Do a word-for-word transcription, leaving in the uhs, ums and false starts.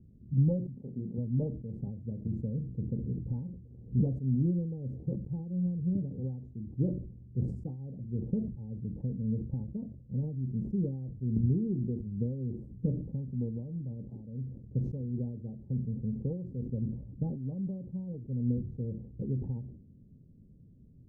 multiple, well, multiple sizes, like we say, to fit this pack. You've got some really nice hip padding on here that will actually grip the side of your hip as you're tightening this pack up. And as you can see, I actually moved this very thick, comfortable lumbar padding to show you guys that tension control system. That lumbar pad is going to make sure that your pack